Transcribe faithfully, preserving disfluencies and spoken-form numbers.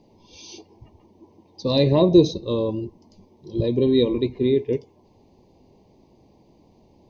So I have this um, library already created.